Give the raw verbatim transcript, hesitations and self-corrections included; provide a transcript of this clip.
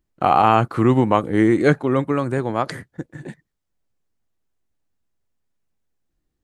아, 아, 그루브 막 으, 꿀렁꿀렁 대고 막